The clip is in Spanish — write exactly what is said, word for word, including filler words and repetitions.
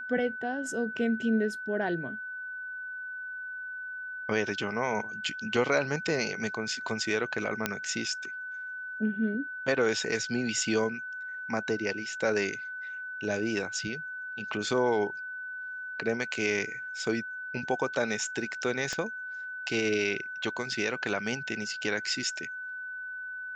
interpretas o qué entiendes por alma? A ver, yo no, yo, yo realmente me consi- considero que el alma no existe, Ujú. pero es, es mi visión materialista de la vida, ¿sí? Incluso créeme que soy un poco tan estricto en eso que yo considero que la mente ni siquiera existe.